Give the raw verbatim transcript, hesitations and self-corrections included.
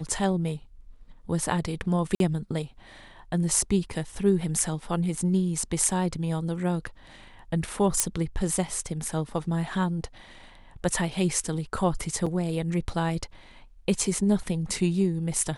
tell me," was added more vehemently, and the speaker threw himself on his knees beside me on the rug, and forcibly possessed himself of my hand, but I hastily caught it away and replied, "It is nothing to you, Mister